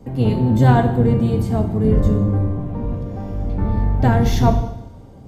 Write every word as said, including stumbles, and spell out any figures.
কে উজাড় করে দিয়েছে অপরের জন্য। তার সব